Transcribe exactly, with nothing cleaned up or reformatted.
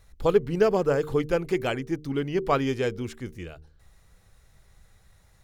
ফলে বিনা বাধায় খৈতানকে গাড়িতে তুলে নিয়ে পালিয়ে যায় দুষ্কৃতীরা।